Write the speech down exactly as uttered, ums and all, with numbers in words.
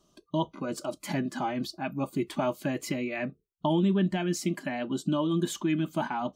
upwards of ten times at roughly twelve thirty a m, only when Darren Sinclair was no longer screaming for help